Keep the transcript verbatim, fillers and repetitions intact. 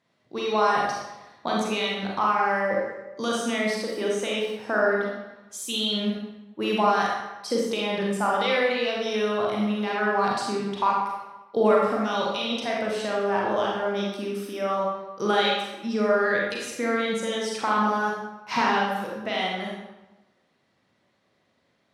We want, once again, our listeners to feel safe, heard, seen. We want to stand in solidarity of you, and we never want to talk or promote any type of show that will ever make you feel like your experiences, trauma, have been